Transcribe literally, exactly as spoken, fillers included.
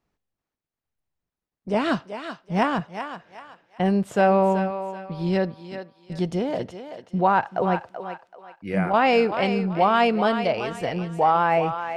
Yeah. Yeah. Yeah. Yeah. Yeah. And so, so you you, you did. Why like like Yeah. why and why Mondays and why